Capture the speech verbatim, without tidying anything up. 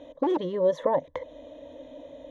Lady was right.